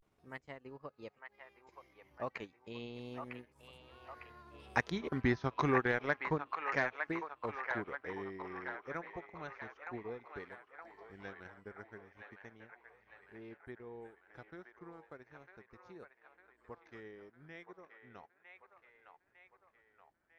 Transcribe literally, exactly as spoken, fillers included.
Macha dibujo, yep. Macha dibujo, yep. Ok, eh, okay. Aquí empiezo a colorearla Aquí con colorearla café con oscuro. Eh, era un poco más oscuro el pelo en la imagen de referencia que tenía, eh, pero café oscuro me parece bastante chido, porque negro no.